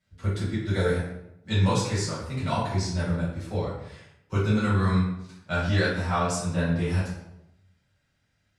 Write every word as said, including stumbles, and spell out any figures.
put two people together, in most cases, I think in all cases, never met before, put them in a room uh, here at the house, and then they had